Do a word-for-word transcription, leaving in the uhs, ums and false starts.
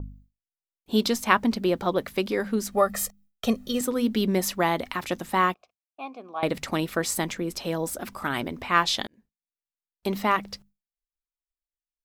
He just happened to be a public figure whose works can easily be misread after the fact and in light of twenty-first century tales of crime and passion. In fact,